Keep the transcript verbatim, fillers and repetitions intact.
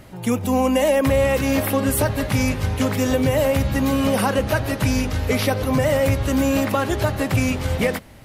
क्यों तूने मेरी फुर्सत की, क्यों दिल में इतनी हरकत की, इश्क में इतनी बरकत की। ये